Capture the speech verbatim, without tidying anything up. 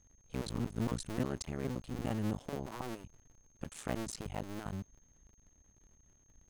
He was one of the most military-looking men in the whole army, but friends he had none.